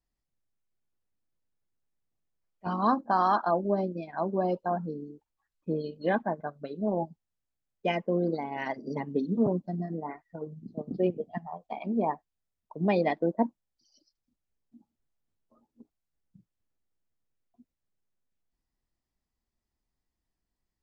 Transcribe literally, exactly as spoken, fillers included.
có có ở quê, nhà ở quê tôi thì thì rất là gần biển luôn. Cha tôi là làm biển luôn, cho nên là thường thường xuyên được ăn hải sản, và cũng may là tôi thích.